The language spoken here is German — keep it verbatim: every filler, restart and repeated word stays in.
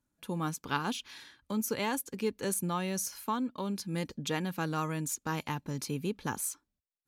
Thomas Brasch. Und zuerst gibt es Neues von und mit Jennifer Lawrence bei Apple T V Plus.